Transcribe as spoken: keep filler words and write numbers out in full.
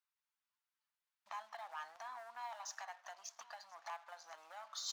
D'altra banda, una de les característiques notables del lloc